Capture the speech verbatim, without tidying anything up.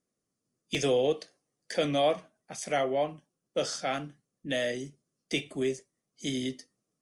I ddod, cyngor, athrawon, bychan, neu, digwydd, hyd.